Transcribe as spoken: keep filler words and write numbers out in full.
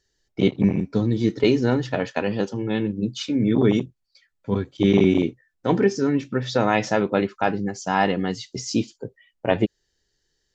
Em, em torno de três anos, cara, os caras já estão ganhando vinte mil aí, porque estão precisando de profissionais, sabe, qualificados nessa área mais específica, para